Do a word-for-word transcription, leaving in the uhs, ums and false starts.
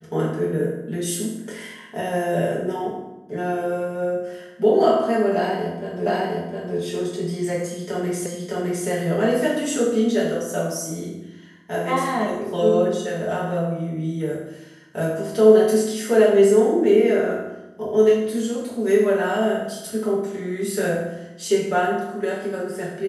prends un peu le le chou. Heu, non, heu, bon après voilà, il y a plein d'autres choses, je te dis les activités en extérieur. Aller faire du shopping, j'adore ça aussi, avec ses Ah, c'est cool. proches, heu, ah bah oui, oui, heu heu, pourtant on a tout ce qu'il faut à la maison, mais heu, on on aime toujours trouver, voilà, un petit truc en plus, heu, je sais pas, une couleur qui va nous faire plai